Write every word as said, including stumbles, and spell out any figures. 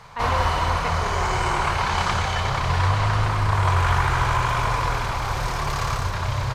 I know